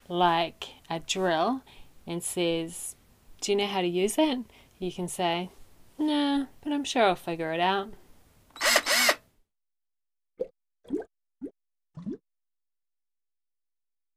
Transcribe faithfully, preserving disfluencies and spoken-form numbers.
like a drill and says, do you know how to use it? You can say, nah, but I'm sure I'll figure it out.